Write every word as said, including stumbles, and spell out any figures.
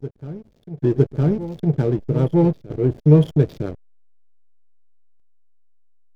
Bydd y cais yn cael ei drafod yr wythnos nesaf.